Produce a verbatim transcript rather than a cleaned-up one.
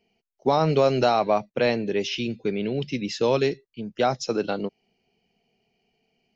quando andava a prendere cinque minuti di sole in piazza dell'Annunciata.